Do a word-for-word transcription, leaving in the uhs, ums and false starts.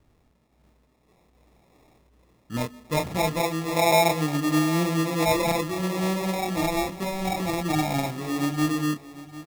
ما اتخذ الله من ولد وما كان معه